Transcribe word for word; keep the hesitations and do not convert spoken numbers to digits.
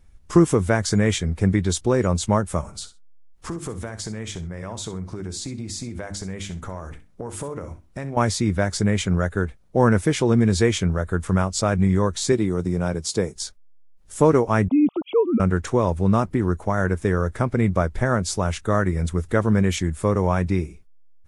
Proof of vaccination can be displayed on smartphones. Proof of vaccination may also include a C D C vaccination card, or photo, N Y C vaccination record, or an official immunization record from outside New York City or the United States. Photo I D for children under twelve will not be required if they are accompanied by parents slash guardians with government-issued photo I D.